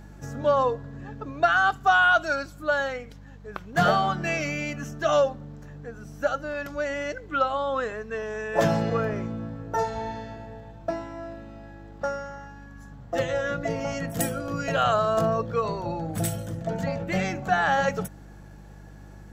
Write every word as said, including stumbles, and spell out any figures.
Smoke my father's flames. There's no need to stoke. There's a southern wind blowing this way. So dare me to do it all, go. Take these bags of